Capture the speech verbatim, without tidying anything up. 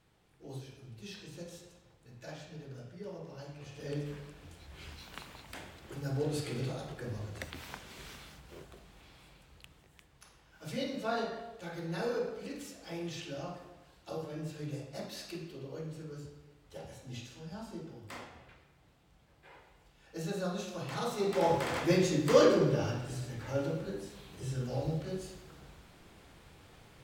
wo sich auf den Tisch gesetzt, den Taschen mit dem Papierrohr reingestellt und dann wurde das Gewitter abgewartet. Auf jeden Fall der genaue Blitzeinschlag, auch wenn es heute Apps gibt oder irgend sowas, der ist nicht vorhersehbar. Es ist ja nicht vorhersehbar, welche Wirkung der hat. Ist es ein kalter Blitz? Ist es ein warmer Blitz?